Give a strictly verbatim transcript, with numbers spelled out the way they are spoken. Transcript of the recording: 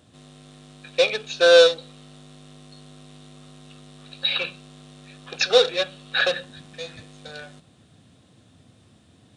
I think it's uh, it's good, yeah.